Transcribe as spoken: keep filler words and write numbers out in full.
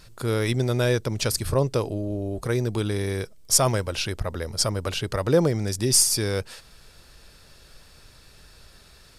Именно на этом участке фронта у Украины были самые большие проблемы. Самые большие проблемы именно здесь